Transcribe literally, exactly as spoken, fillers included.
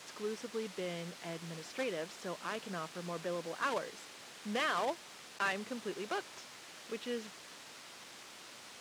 exclusively been administrative, so I can offer more billable hours. Now, I'm completely booked, which is